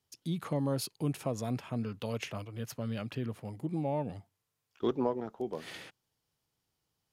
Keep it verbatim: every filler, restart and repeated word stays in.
E-Commerce und Versandhandel Deutschland. Und jetzt bei mir am Telefon. Guten Morgen. Guten Morgen, Herr Kober.